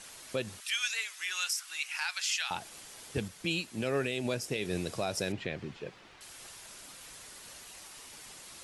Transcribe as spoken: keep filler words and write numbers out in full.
but do they realistically have a shot to beat Notre Dame West Haven in the Class M championship?